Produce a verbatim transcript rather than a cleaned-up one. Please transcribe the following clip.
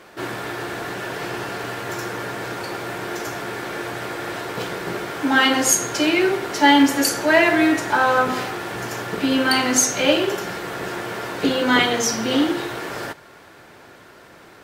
Minus two times the square root of b minus a, b minus b,